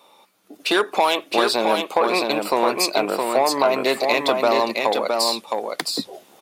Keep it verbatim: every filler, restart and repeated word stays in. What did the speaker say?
Pierpont, Pierpont was an important was an influence on reform-minded antebellum, antebellum poets.